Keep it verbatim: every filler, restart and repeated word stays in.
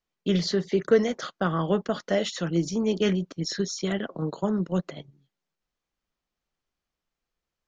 Il se fait connaître par un reportage sur les inégalités sociales en Grande-Bretagne.